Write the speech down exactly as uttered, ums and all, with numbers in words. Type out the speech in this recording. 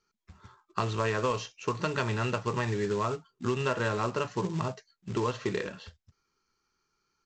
Els balladors surten caminant de forma individual l'un darrere l'altre format dues fileres.